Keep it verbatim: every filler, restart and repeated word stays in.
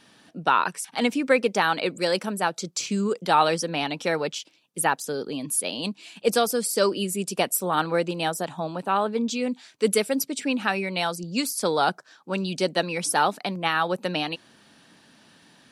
box. And if you break it down, it really comes out to two dollars a manicure, which is absolutely insane. It's also so easy to get salon-worthy nails at home with Olive and June. The difference between how your nails used to look when you did them yourself and now with the mani-